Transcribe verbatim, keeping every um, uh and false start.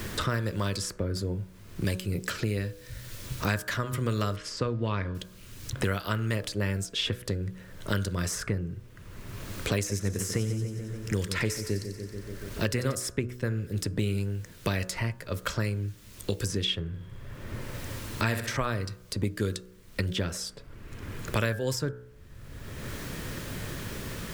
time at my disposal, making it clear, I have come from a love so wild, there are unmapped lands shifting under my skin. Places never seen, nor tasted. I dare not speak them into being by attack of claim or possession. I have tried to be good and just, but I have also